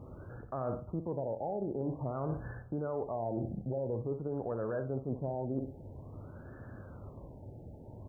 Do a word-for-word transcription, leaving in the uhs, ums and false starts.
uh, people that are already in town, you know, um, whether they're visiting or they're residents in town. We,